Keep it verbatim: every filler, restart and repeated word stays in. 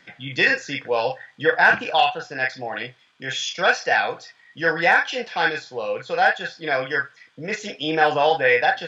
you didn't sleep well, you're at the office the next morning, you're stressed out, your reaction time is slowed, so that just, you know, you're missing emails all day, that just